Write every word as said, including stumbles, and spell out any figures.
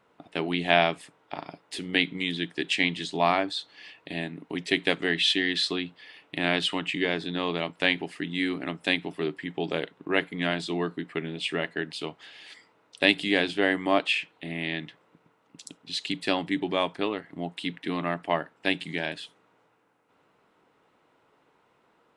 that we have uh, to make music that changes lives, and we take that very seriously. And I just want you guys to know that I'm thankful for you, and I'm thankful for the people that recognize the work we put in this record. So thank you guys very much, and just keep telling people about Pillar, and we'll keep doing our part. Thank you guys.